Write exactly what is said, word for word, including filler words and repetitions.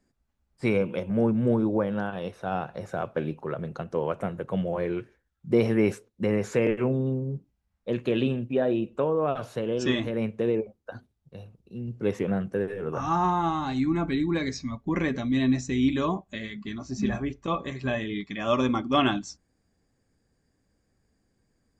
Sí, es, es muy, muy buena esa, esa película. Me encantó bastante como él, desde, desde ser un, el que limpia y todo, a ser el Sí. gerente de venta. Es impresionante, de verdad. Ah, y una película que se me ocurre también en ese hilo, eh, que no sé si la has visto, es la del creador de McDonald's.